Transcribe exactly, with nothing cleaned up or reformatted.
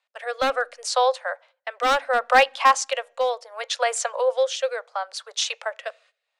but her lover consoled her, and brought her a bright casket of gold in which lay some oval sugar plums, which she partook.